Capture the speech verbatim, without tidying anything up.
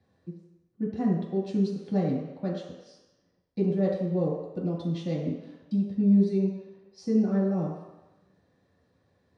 Repent, or choose the flame, quenchless. In dread he woke, but not in shame, deep musing, sin I love.